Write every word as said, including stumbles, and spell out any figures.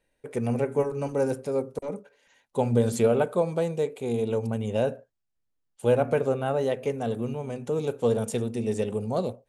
que no me recuerdo el nombre de este doctor, convenció a la Combine de que la humanidad fuera perdonada, ya que en algún momento les podrían ser útiles de algún modo.